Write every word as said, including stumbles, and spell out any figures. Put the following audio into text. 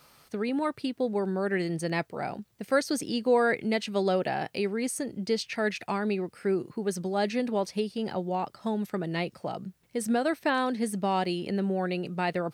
Three more people were murdered in Dnipro. The first was Igor Nechvolota, a recent discharged army recruit who was bludgeoned while taking a walk home from a nightclub. His mother found his body in the morning by their